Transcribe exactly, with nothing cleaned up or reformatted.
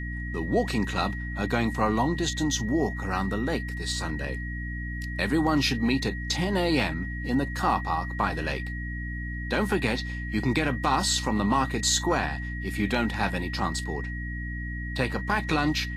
The walking club are going for a long-distance walk around the lake this Sunday. Everyone should meet at ten A M in the car park by the lake. Don't forget, you can get a bus from the market square if you don't have any transport. Take a packed lunch